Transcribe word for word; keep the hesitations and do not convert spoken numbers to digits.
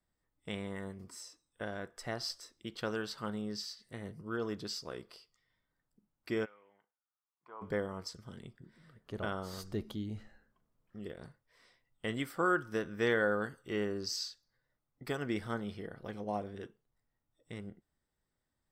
and uh, test each other's honeys and really just like go go bear on some honey. Get all um, sticky. Yeah. And you've heard that there is gonna be honey here, like a lot of it. And